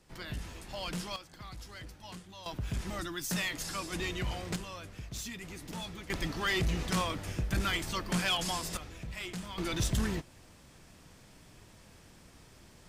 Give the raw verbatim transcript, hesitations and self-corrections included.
Hard drugs, contracts, fuck love. Murderous acts covered in your own blood. Shit, it gets public at the grave you dug. The ninth circle hell monster, hate monger, the street.